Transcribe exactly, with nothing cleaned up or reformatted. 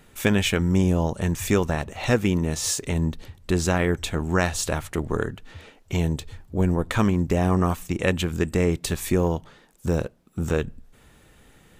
finish a meal and feel that heaviness and desire to rest afterward. And when we're coming down off the edge of the day, to feel the the